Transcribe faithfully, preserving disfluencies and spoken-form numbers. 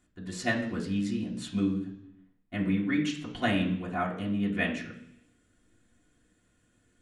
The descent was easy and smooth, and we reached the plain without any adventure.